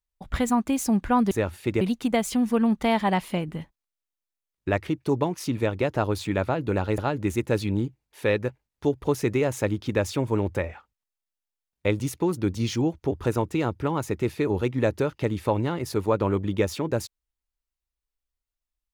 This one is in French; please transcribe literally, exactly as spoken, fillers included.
pour présenter son plan de liquidation volontaire à la Fed. La crypto-banque Silvergate a reçu l'aval de la Réserve fédérale des États-Unis, Fed, pour procéder à sa liquidation volontaire. Elle dispose de dix jours pour présenter un plan à cet effet au régulateur californien et se voit dans l'obligation d'assurer